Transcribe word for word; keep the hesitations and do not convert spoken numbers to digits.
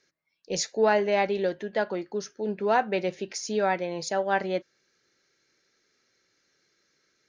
Eskualdeari lotutako ikuspuntua bere fikzioaren ezaugarrietako bat da.